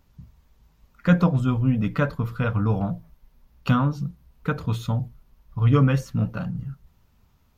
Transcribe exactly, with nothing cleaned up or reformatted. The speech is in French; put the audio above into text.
quatorze rue des quatre Frères Laurent, quinze, quatre cents, Riomès-Montagne